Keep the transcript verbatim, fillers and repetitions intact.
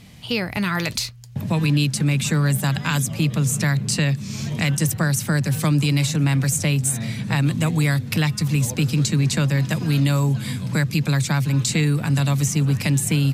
here in Ireland. What we need to make sure is that as people start to uh, disperse further from the initial member states, um, that we are collectively speaking to each other, that we know where people are travelling to, and that obviously we can see